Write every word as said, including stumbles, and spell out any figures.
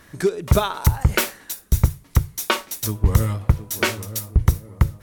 Goodbye. The world. The world.